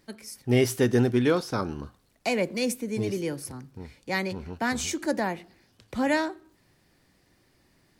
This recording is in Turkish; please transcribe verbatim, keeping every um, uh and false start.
Ne istediğini biliyorsan mı? Evet, ne istediğini ne biliyorsan. Hı. Yani hı hı. ben şu kadar para